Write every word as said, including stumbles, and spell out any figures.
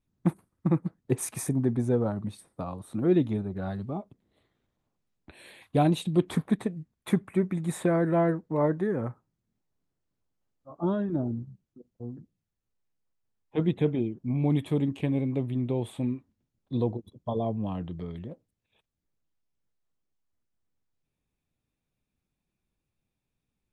Eskisini de bize vermişti sağ olsun. Öyle girdi galiba. Yani işte bu tüplü tü- tüplü bilgisayarlar vardı ya. Aynen. Tabii tabii. Monitörün kenarında Windows'un logosu falan vardı böyle.